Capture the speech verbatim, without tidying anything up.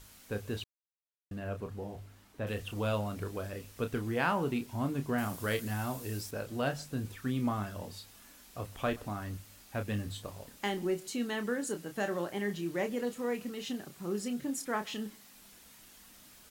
that this is inevitable, that it's well underway. But the reality on the ground right now is that less than three miles of pipeline have been installed. And with two members of the Federal Energy Regulatory Commission opposing construction,